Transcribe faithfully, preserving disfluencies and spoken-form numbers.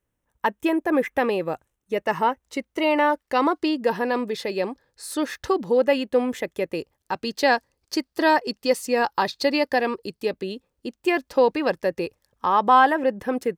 अत्यन्तमिष्टमेव यतः चित्रेण कमपि गहनं विषयं सुष्ठु बोधयितुं शक्यते अपि च चित्र इत्यस्य आश्चर्यकरम् इत्यपि इत्यर्थोपि वर्तते आबालवृद्धं चित्